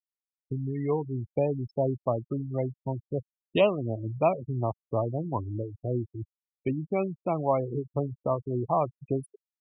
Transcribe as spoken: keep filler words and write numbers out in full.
In New York is fairly safe by Green Race monster Jelena, and that's enough to drive anyone in those cases. But you can understand why it hits home starkly hard, because